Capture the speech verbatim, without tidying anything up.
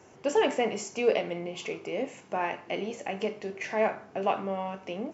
to some extent it's still administrative but at least I get to try out a lot more things